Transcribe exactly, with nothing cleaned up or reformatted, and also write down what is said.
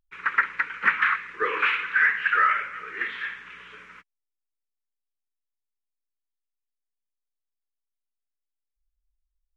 Roll transcribe, please.